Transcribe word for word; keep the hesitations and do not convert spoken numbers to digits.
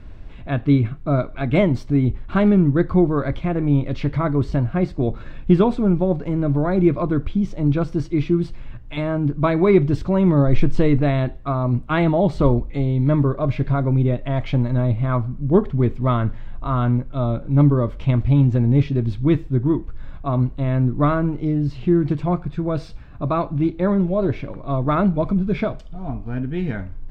at the uh, against the Hyman Rickover Academy at Chicago Senn High School. He's also involved in a variety of other peace and justice issues. And by way of disclaimer, I should say that um, I am also a member of Chicago Media Action, and I have worked with Ron on a number of campaigns and initiatives with the group. Um, and Ron is here to talk to us about the Aaron Waters Show. Uh, Ron, welcome to the show. Oh, I'm glad to be here.